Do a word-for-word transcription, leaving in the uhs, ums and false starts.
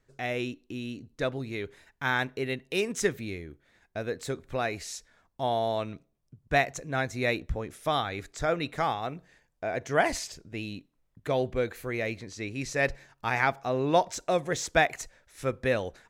A E W. And in an interview uh, that took place on Bet ninety-eight point five, Tony Khan uh, addressed the Goldberg free agency. He said, "I have a lot of respect for Bill.